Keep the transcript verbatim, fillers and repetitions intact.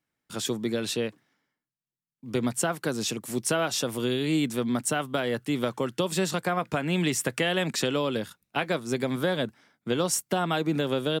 חשוב בגלל שבמצב כזה של קבוצה שברירית ובמצב בעייתי והכל טוב שיש לך כמה פנים להסתכל עליהם כשלא הולך. אגב, זה גם ורד, ולא סתם אייבינדר וורד